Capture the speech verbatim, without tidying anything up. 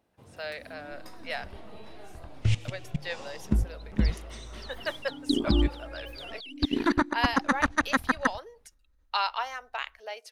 So, uh, yeah. I went to the gym though, so it's a little bit greasy. Sorry about that. Uh, right, if you want, uh, I am back later